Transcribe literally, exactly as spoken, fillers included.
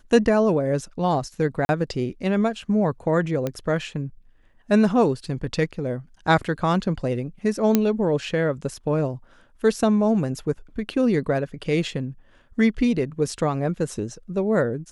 The Delawares lost their gravity in a much more cordial expression, and the host in particular, after contemplating his own liberal share of the spoil for some moments with peculiar gratification, repeated with strong emphasis the words,